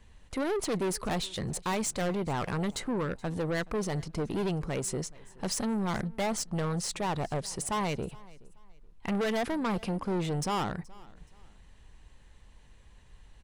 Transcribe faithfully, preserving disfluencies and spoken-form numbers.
To answer these questions, I started out on a tour of the representative eating places of some of our best-known strata of society. And whatever my conclusions are,